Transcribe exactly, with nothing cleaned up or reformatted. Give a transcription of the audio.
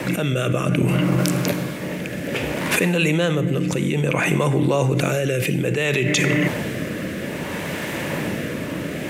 أما بعد، فإن الإمام ابن القيم رحمه الله تعالى في المدارج